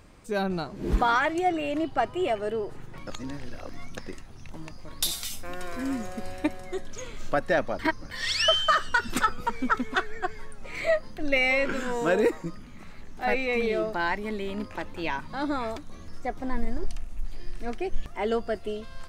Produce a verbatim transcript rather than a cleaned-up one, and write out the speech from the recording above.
అన్న భార్య లేని పతి ఎవరు? లేదు మరి. అయ్యో భార్య లేని పతియా? చెప్పనా నేను? Okay, allopathy,